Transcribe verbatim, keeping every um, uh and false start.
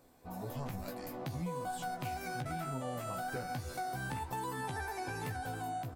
محمدی میوزیک ریمو مادر.